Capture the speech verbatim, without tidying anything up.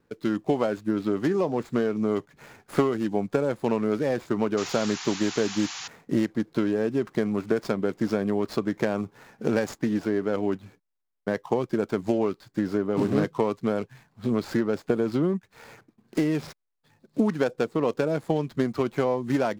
Kovács Győző villamosmérnök, fölhívom telefonon, ő az első magyar számítógép egyik építője. Egyébként most december tizennyolcadikán lesz tíz éve, hogy meghalt, illetve volt tíz éve, hogy meghalt, mert most szilveszterezünk, és úgy vette föl a telefont, mint hogyha világ